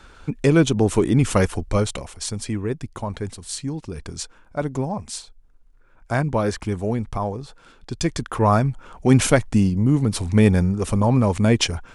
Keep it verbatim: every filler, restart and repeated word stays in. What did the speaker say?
ineligible for any faithful post office, since he read the contents of sealed letters at a glance, and by his clairvoyant powers detected crime, or in fact the movements of men and the phenomena of nature,